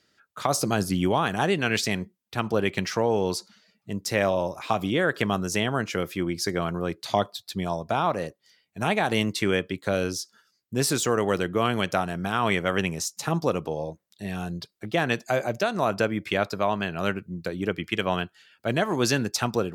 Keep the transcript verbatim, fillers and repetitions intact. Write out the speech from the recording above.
customize the U I. And I didn't understand templated controls until Javier came on the Xamarin Show a few weeks ago and really talked to me all about it. And I got into it because this is sort of where they're going with .dot net Maui, of everything is templatable. And again, it, I, I've done a lot of W P F development and other U W P development, but I never was in the templated